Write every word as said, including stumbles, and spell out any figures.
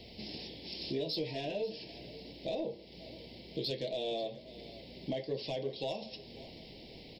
We also have, oh, looks like a uh, microfiber cloth.